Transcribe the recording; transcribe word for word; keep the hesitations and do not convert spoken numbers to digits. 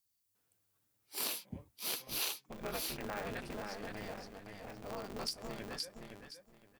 خد بالك من العائلات العائلية اللي هو الناس دي بس